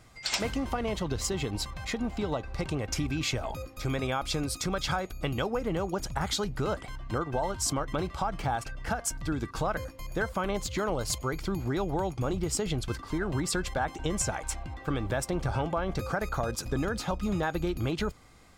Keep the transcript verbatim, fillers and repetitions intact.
Making financial decisions shouldn't feel like picking a T V show. Too many options, too much hype, and no way to know what's actually good. NerdWallet's Smart Money podcast cuts through the clutter. Their finance journalists break through real-world money decisions with clear research-backed insights. From investing to home buying to credit cards, the nerds help you navigate major